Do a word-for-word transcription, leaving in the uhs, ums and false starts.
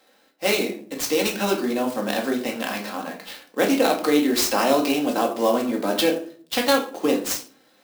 Hey, it's Danny Pellegrino from Everything Iconic. Ready to upgrade your style game without blowing your budget? Check out Quids.